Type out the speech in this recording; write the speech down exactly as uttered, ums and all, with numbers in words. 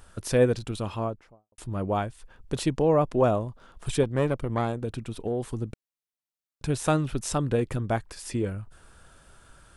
I'd say that it was a hard trial for my wife, but she bore up well, for she had made up her mind that it was all for the best. Her sons would some day come back to see her.